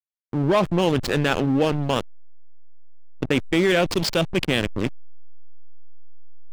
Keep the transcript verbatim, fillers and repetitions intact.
rough moments in that one month. But they figured out some stuff mechanically.